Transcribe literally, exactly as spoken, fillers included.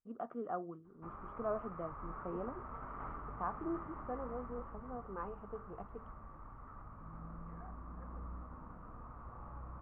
اجيب اكل الاول، مش مشكله واحد ده، انت متخيله؟ تعرفي ان في سنه برضه حصلت معايا حته في الاكل.